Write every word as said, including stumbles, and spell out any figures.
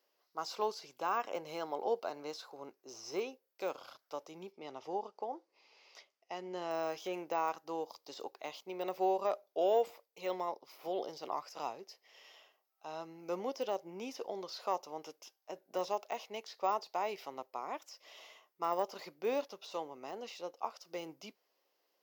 maar sloot zich daarin helemaal op en wist gewoon zeker dat hij niet meer naar voren kon. En uh, ging daardoor dus ook echt niet meer naar voren of helemaal vol in zijn achteruit. Um, we moeten dat niet onderschatten, want het, het, daar zat echt niks kwaads bij van dat paard. Maar wat er gebeurt op zo'n moment, als je dat achterbeen diep